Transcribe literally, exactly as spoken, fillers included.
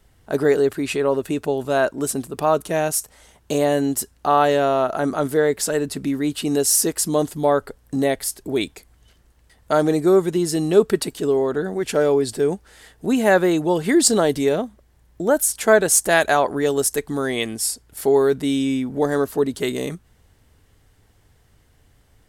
I greatly appreciate all the people that listen to the podcast, and I, uh, I'm, I'm very excited to be reaching this six-month mark next week. I'm going to go over these in no particular order, which I always do. We have a, well, here's an idea. Let's try to stat out realistic Marines for the Warhammer forty K game.